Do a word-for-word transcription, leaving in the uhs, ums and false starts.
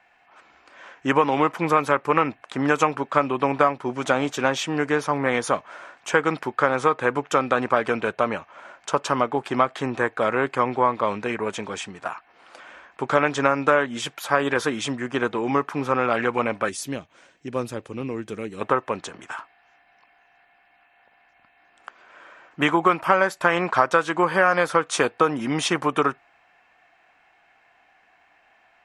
이번 오물풍선 살포는 김여정 북한 노동당 부부장이 지난 십육 일 성명에서 최근 북한에서 대북전단이 발견됐다며 처참하고 기막힌 대가를 경고한 가운데 이루어진 것입니다. 북한은 지난달 이십사 일에서 이십육 일에도 오물풍선을 날려보낸 바 있으며 이번 살포는 올 들어 여덟 번째입니다. 미국은 팔레스타인 가자지구 해안에 설치했던 임시부두를